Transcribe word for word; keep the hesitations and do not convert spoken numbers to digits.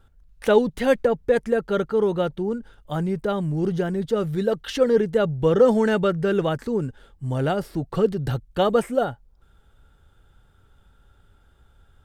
चौथ्या टप्प्यातल्या कर्करोगातून अनिता मूरजानीच्या विलक्षणरित्या बरं होण्याबद्दल वाचून मला सुखद धक्का बसला.